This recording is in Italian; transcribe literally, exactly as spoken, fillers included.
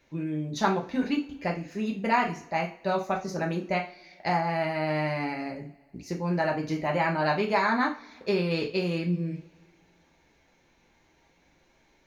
mhmm, diciamo più ricca di fibra rispetto forse solamente, ehm, seconda la vegetariana o la vegana, e, ehm